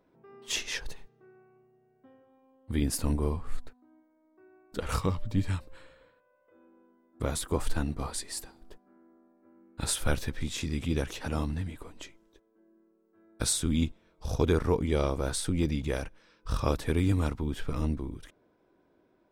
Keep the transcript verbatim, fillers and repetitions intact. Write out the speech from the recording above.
چی شده؟ وینستون گفت در خواب دیدم و از گفتن باز ایستاد. از فرط پیچیدگی در کلام نمی گنجید. از سوی خود رؤیا و از سوی دیگر خاطره مربوط به آن بود